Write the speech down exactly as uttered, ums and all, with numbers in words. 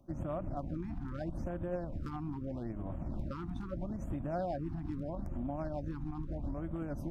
পিছত আপুনি ৰাইট সাইডে টাৰ্ণ ল'ব লাগিব। তাৰপিছত আপুনি চিধাই আহি থাকিব। মই আজি আপোনালোকক লৈ গৈ আছো